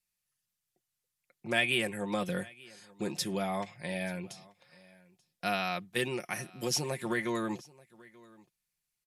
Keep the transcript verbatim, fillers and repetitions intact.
Maggie and her mother went to WoW, and uh, Ben I wasn't like a regular